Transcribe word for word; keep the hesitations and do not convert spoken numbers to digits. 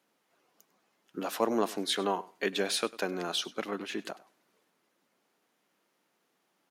La formula funzionò e Jesse ottenne la supervelocità.